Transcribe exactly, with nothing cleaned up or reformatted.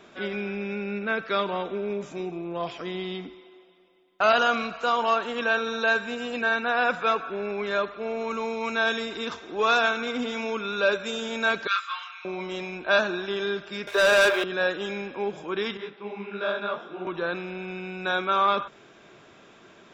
إنك رؤوف رحيم ألم تر إلى الذين نافقوا يقولون لإخوانهم الذين كفروا من أهل الكتاب لئن أخرجتم لنخرجن معكم